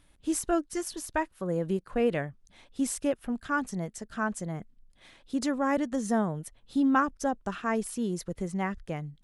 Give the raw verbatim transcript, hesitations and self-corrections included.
He spoke disrespectfully of the equator. He skipped from continent to continent. He derided the zones. He mopped up the high seas with his napkin.